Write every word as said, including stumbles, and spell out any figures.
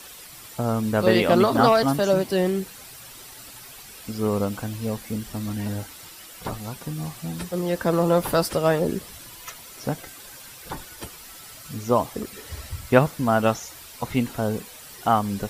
Ähm, da so, werde ich auch nicht nachpflanzen. Noch Holzfäller bitte hin. So, dann kann hier auf jeden Fall meine Baracke noch hin. Und hier kann noch eine Försterei hin. Zack. So. Wir hoffen mal, dass auf jeden Fall ähm, das